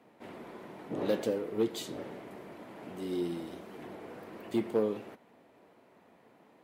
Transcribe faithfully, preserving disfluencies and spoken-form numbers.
letter reach the people